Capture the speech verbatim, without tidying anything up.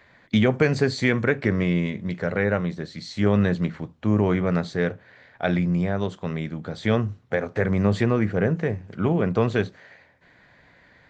Y yo pensé siempre que mi, mi carrera, mis decisiones, mi futuro iban a ser alineados con mi educación, pero terminó siendo diferente, Lu. Entonces,